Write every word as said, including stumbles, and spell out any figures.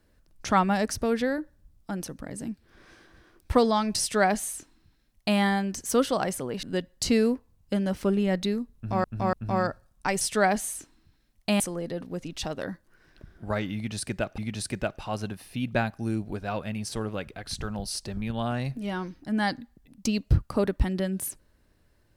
Trauma exposure, unsurprising. Prolonged stress and social isolation. The two in the folie à deux mm-hmm, are, mm-hmm, are, mm-hmm. are I stress and isolated with each other. Right. You could just get that, you could just get that positive feedback loop without any sort of like external stimuli. Yeah. And that deep codependence.